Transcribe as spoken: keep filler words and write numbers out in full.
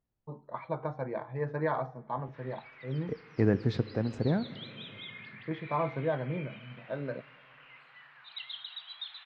احلى بتاع سريع، هي سريعه اصلا، اتعمل سريع، فاهمني. ايه ده، الفيشه بتتعمل سريعه؟ مفيش، اتعمل سريع جميله، حل.